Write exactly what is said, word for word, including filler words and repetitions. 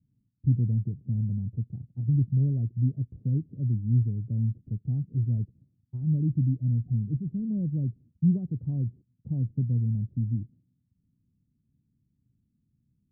people don't get fandom on TikTok. I think it's more like the approach of a user going to TikTok is like, I'm ready to be entertained. It's the same way of like, you watch a college college football game on T V.